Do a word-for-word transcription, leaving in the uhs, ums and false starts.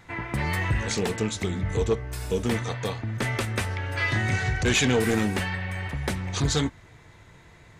것을 얻을 수도 얻었, 얻은 것 같다. 대신에 우리는 항상